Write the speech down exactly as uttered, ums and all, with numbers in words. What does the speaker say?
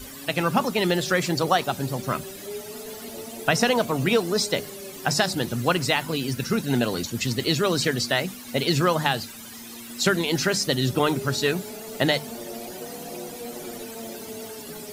and Republican administrations alike up until Trump. By setting up a realistic assessment of what exactly is the truth in the Middle East, which is that Israel is here to stay, that Israel has certain interests that it is going to pursue, and that